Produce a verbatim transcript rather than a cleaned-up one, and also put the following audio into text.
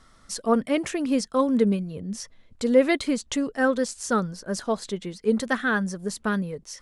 on entering his own dominions, delivered his two eldest sons as hostages into the hands of the Spaniards.